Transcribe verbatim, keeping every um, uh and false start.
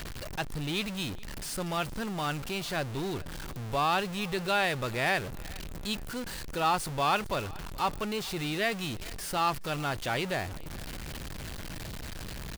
Athlete गी समर्थन मानकें शा दूर बार गी डगाए बगैर इक क्रासबार पर अपने शरीरै गी साफ करना चाहिदा ऐ।